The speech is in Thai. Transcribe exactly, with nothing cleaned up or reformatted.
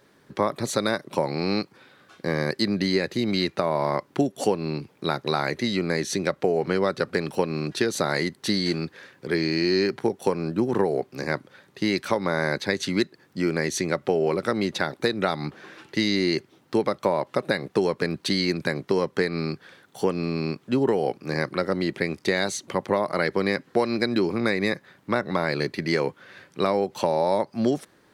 เพราะทัศนะของเอ่ออินเดียที่มีต่อผู้คนหลากหลายที่อยู่ในสิงคโปร์ไม่ว่าจะเป็นคนเชื้อสายจีนหรือพวกคนยุโรปนะครับที่เข้ามาใช้ชีวิตอยู่ในสิงคโปร์แล้วก็มีฉากเต้นรำที่ตัวประกอบก็แต่งตัวเป็นจีนแต่งตัวเป็นคนยุโรปนะครับแล้วก็มีเพลงแจ๊สเพราะๆอะไรพวกนี้ปนกันอยู่ข้างในเนี้ยมากมายเลยทีเดียวเราขอ move